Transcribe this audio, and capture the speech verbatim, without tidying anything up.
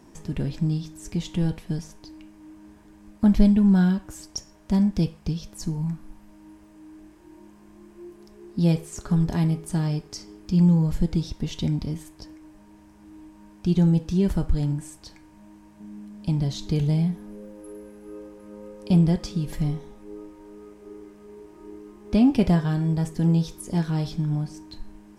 dass du durch nichts gestört wirst. Und wenn du magst, dann deck dich zu. Jetzt kommt eine Zeit, die nur für dich bestimmt ist, die du mit dir verbringst, in der Stille, in der Tiefe. Denke daran, dass du nichts erreichen musst,